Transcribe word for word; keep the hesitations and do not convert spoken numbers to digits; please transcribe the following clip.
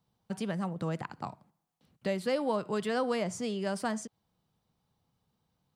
基本上我都会达到。对，所以我我觉得我也是一个算是